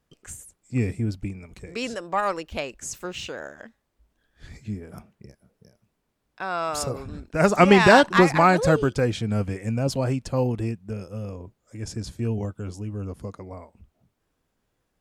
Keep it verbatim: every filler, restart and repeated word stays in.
cakes. Yeah, he was beating them cakes. Beating them barley cakes for sure. Yeah, yeah, yeah. Um, so that's. I yeah, mean, that was I, my I really, interpretation of it, and that's why he told it the. Uh, I guess his field workers leave her the fuck alone.